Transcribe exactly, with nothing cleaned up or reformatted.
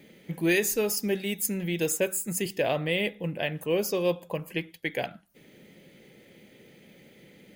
Guesos-Milizen widersetzten sich der Armee und ein größerer Konflikt begann.